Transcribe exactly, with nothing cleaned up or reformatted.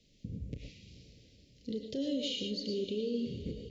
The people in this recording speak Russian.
летающих зверей